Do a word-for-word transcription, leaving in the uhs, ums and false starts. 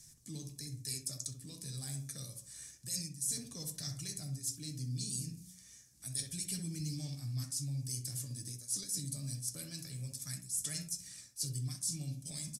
plot a data, to plot a line curve. Then in the same curve, calculate and display the mean and the applicable minimum and maximum data from the data. So let's say you've done an experiment and you want to find the strength. So the maximum point